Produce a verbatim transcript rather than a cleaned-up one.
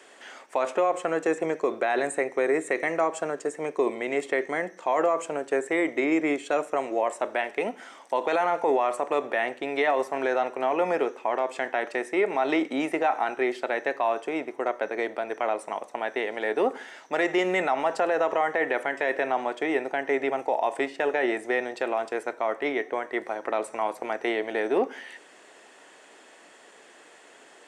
First option వచ్చేసి మీకు balance enquiry, second option వచ్చేసి మీకు మినీ స్టేట్మెంట్, థర్డ్ ఆప్షన్ వచ్చేసి D register from WhatsApp banking. ఒకవేళ నాకు వాట్సాప్లో బ్యాంకింగే అవసరం లేదనుకునే వాళ్ళు మీరు థర్డ్ ఆప్షన్ టైప్ చేసి మళ్ళీ ఈజీగా అన్రిజిస్టర్ అయితే కావచ్చు. ఇది కూడా పెద్దగా ఇబ్బంది పడాల్సిన అవసరం అయితే ఏమీ లేదు. మరి దీన్ని నమ్మచ్చా లేదా బ్రో అంటే డెఫినెట్లీ అయితే నమ్మొచ్చు. ఎందుకంటే ఇది మనకు అఫీషియల్గా ఎస్బీఐ నుంచే లాంచ్ చేశారు కాబట్టి ఎటువంటి భయపడాల్సిన అవసరం అయితే ఏమీ లేదు.